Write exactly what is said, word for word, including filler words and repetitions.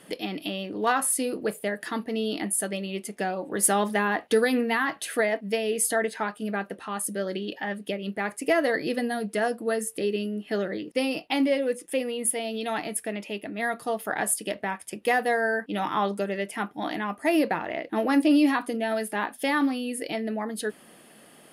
in a lawsuit with their company, and so they needed to go resolve that. During that trip, they started talking about the possibility of getting back together, even though Doug was dating Hillary. They ended with Faylene saying, you know what, it's going to take a miracle for us to get back together. You know, I'll go to the temple and I'll pray about it. Now, one thing you have to know is that families in the Mormon church